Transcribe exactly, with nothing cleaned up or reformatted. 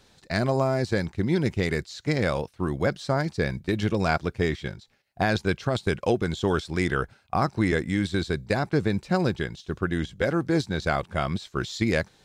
analyze, and communicate at scale through websites and digital applications. As the trusted open-source leader, Acquia uses adaptive intelligence to produce better business outcomes for C X.